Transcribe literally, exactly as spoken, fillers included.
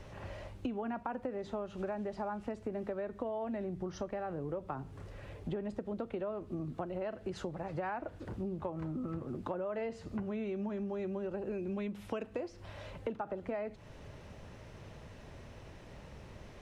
Y buena parte de esos grandes avances tienen que ver con el impulso que ha dado Europa. Yo en este punto quiero poner y subrayar con colores muy, muy, muy, muy, muy fuertes el papel que ha hecho